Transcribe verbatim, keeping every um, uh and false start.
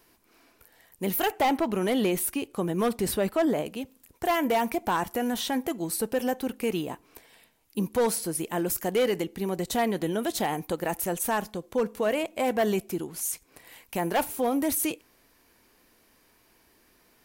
Nel frattempo Brunelleschi, come molti suoi colleghi, prende anche parte al nascente gusto per la turcheria, impostosi allo scadere del primo decennio del Novecento grazie al sarto Paul Poiret e ai balletti russi, che andrà a fondersi